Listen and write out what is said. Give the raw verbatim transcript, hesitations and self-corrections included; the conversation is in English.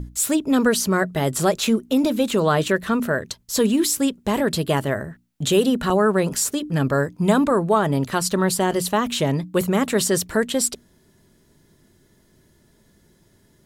Sleep Number Smart Beds let you individualize your comfort so you sleep better together. J D Power ranks Sleep Number number one in customer satisfaction with mattresses purchased